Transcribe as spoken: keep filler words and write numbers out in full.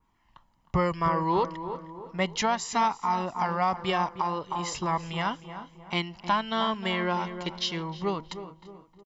Burma Road, Madrasah Al Arabiah Al Islamiyah, and Tanah Merah Kechil Road.